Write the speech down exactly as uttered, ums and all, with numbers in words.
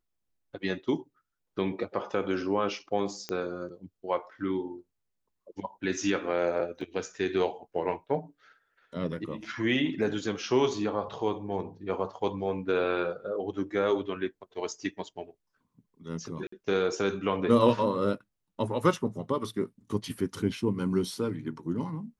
à bientôt. Donc, à partir de juin, je pense, euh, on pourra plus avoir plaisir euh, de rester dehors pour longtemps. Ah, Et d'accord. puis, la deuxième chose, il y aura trop de monde. Il y aura trop de monde euh, à Hurghada ou dans les points touristiques en ce moment. Ça va D'accord. être, euh, ça va être Non, blindé. en, en- euh, en- en fait, je comprends pas parce que quand il fait très chaud, même le sable, il est brûlant, non?